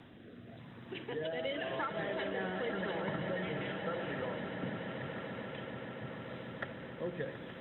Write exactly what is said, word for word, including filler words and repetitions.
That is proper technical placement. Okay.